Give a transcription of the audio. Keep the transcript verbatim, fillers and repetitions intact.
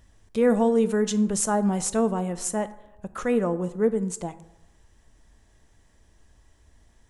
Dear Holy Virgin, beside my stove I have set a cradle with ribbons decked.